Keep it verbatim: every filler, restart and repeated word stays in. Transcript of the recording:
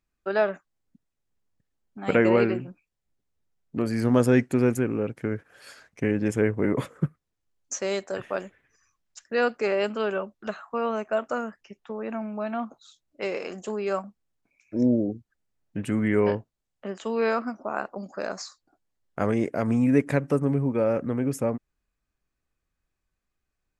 Dólar, nadie Pero quiere vivir igual eso. nos hizo más adictos al celular que, que belleza de juego. Sí, tal cual. Creo que dentro de lo- los juegos de cartas que estuvieron buenos, eh, el Yu-Gi-Oh! Uh, el El, Yu-Gi-Oh! el Yu-Gi-Oh! Es un jua- un juegazo. A mí, a mí de cartas no me jugaba, no me gustaba